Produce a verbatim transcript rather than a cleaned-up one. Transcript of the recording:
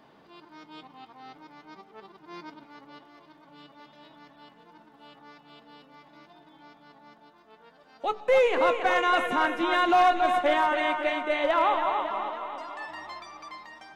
ਧੀਆਂ ਭੈਣਾਂ ਸਾਂਝੀਆਂ ਲੋਕ ਸਿਆਣੇ ਕਹਿੰਦੇ ਆ